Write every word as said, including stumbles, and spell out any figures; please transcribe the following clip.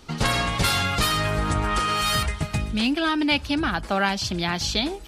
မင်္ဂလာမနက်ခင်းမှာသောရရှင်များရှင်